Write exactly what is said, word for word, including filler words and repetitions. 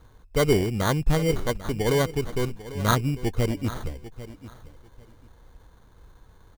তবে নামথাংয়ের সবচেয়ে বড় আকর্ষণ নাগি পোখারি উৎসব।